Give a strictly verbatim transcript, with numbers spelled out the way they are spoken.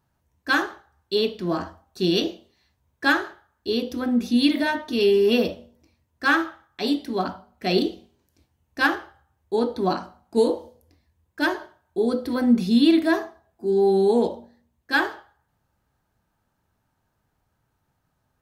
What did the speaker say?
ಕ ಏತ್ವ ಕೆ, ಕ ಏತ್ವನ್ ದೀರ್ಘ ಕೆ, ಕ ಐತ್ವ ಕೈ, ಕ ಓತ್ವ ಕೋ, ಕ ಓತ್ವನ್ ದೀರ್ಘ ಕೋ, ಕ